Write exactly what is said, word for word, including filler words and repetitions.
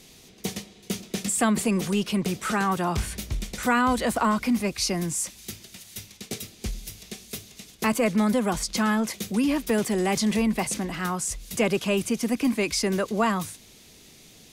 Something we can be proud of. Proud of our convictions. At Edmond de Rothschild, we have built a legendary investment house dedicated to the conviction that wealth